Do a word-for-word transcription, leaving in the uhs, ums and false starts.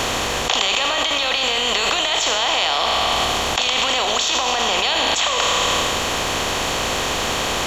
내가 만든 요리는 누구나 좋아해요. 일 분에 오십억만 내면 참...